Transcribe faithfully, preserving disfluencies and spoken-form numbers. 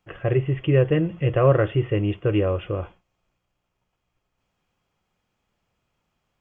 jarri zizkidaten eta hor hasi zen historia osoa.